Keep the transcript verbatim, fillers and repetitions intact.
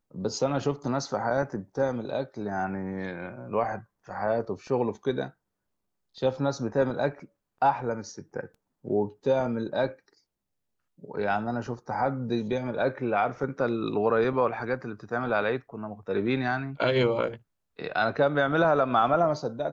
بس انا شفت ناس في حياتي بتعمل اكل يعني. الواحد في حياته في شغله في كده شاف ناس بتعمل اكل احلى من الستات، وبتعمل اكل. يعني انا شفت حد بيعمل اكل، عارف انت الغريبه والحاجات اللي بتتعمل على العيد، كنا مغتربين يعني. ايوه ايوه. انا كان بيعملها، لما عملها ما صدقت